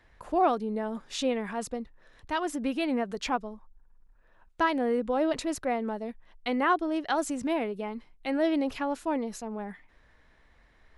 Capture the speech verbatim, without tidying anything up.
Quarreled, you know, she and her husband. That was the beginning of the trouble. Finally, the boy went to his grandmother, and now believe Elsie's married again, and living in California somewhere.